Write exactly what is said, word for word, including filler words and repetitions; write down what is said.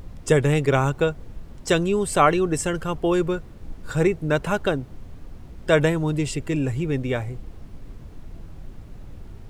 जॾहिं ग्राहक चङियूं साड़ियूं ॾिसण खां पोइ बि ख़रीद नथा कनि, तॾहिं मुंहिंजी शिकिलि लही वेंदी आहे।